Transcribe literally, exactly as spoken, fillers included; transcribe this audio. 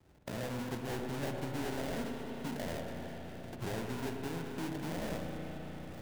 And the person has to be alive, he asked, where did you think he was alive?